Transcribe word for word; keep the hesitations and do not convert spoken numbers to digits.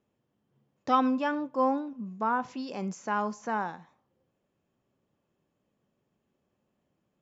Tom Yam Goong, Barfi and Salsa